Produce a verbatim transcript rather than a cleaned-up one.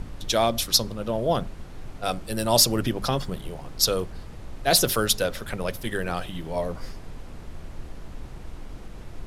jobs for something I don't want? Um, and then also, what do people compliment you on? So that's the first step for kind of like figuring out who you are.